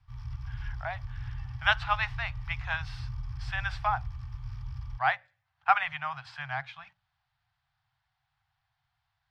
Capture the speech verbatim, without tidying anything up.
right? And that's how they think, because sin is fun, right? How many of you know that sin actually